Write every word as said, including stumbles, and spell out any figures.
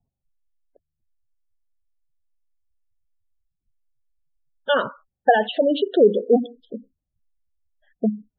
Ah, praticamente tudo. O, o